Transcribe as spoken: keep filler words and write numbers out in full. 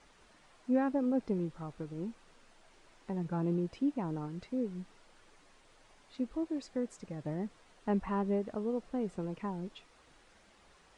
You haven't looked at me properly. And I've got a new tea gown on, too." She pulled her skirts together and patted a little place on the couch.